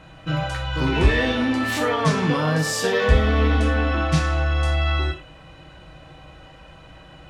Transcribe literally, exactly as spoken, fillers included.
The wind from my sail